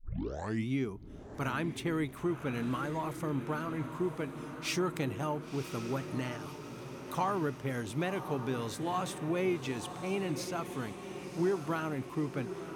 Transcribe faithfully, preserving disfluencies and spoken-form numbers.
Are you? But I'm Terry Crouppen, and my law firm Brown and Crouppen sure can help with the what now. Car repairs, medical bills, lost wages, pain and suffering. We're Brown and Crouppen,